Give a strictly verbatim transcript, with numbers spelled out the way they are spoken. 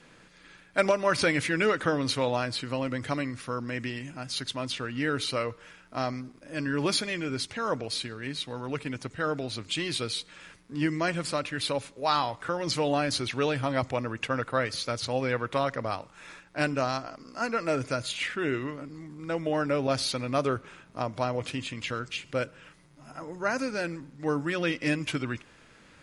And one more thing, if you're new at Curwensville Alliance, you've only been coming for maybe uh, six months or a year or so, um, and you're listening to this parable series where we're looking at the parables of Jesus, you might have thought to yourself, wow, Curwensville Alliance is really hung up on the return of Christ. That's all they ever talk about. And uh, I don't know that that's true, no more, no less than another uh, Bible teaching church. But uh, rather than we're really into the return